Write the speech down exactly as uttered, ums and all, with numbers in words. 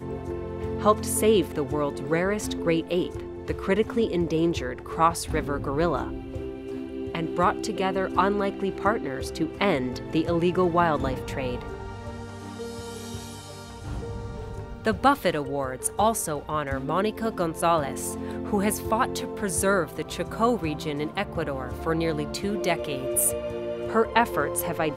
helped save the world's rarest great ape, the critically endangered Cross River gorilla, and brought together unlikely partners to end the illegal wildlife trade. The Buffett Awards also honor Monica Gonzalez, who has fought to preserve the Chocó region in Ecuador for nearly two decades. Her efforts have identified